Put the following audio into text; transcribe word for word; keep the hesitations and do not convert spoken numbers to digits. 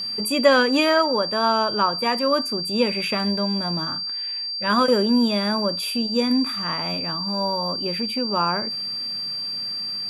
我记得，因为我的老家就我祖籍也是山东的嘛，然后有一年我去烟台，然后也是去玩儿，